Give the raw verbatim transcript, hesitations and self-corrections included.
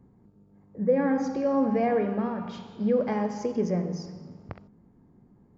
They are still very much U S citizens.